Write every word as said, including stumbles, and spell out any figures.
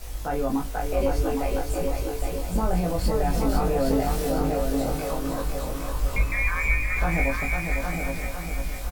Tai juomat tai juomat. Omalle hevoselle ja sen kaljoille. Tai hevosta, tai hevosta, tai hevosta.